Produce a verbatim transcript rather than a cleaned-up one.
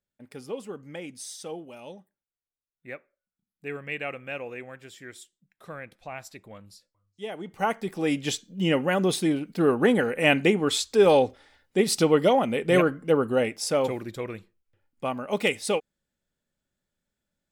And because those were made so well. Yep. They were made out of metal. They weren't just your current plastic ones. Yeah, we practically just, you know, round those through, through a ringer, and they were still, they still were going. They, they yep. were, they were great. So totally, totally. Bummer. Okay, so